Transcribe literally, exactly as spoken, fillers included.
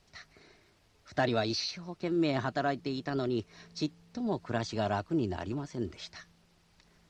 二人は一生懸命働いていたのに、ちっとも暮らしが楽になりませんでした。